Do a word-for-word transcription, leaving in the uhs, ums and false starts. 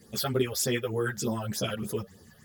somebody will say the words alongside with what